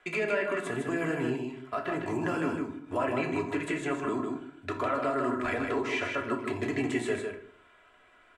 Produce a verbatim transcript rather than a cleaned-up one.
రాజకీయ నాయకుడు చనిపోయాడని అతని గుండాలు వారిని ఒత్తిడి చేసినప్పుడు దుకాణదారులు భయంతో షట్టర్లు కిందికి దించేశారు.